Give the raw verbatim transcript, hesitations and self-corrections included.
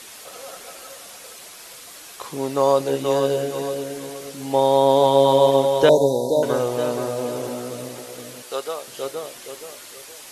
کنانه مادر من. دادا دادا دادا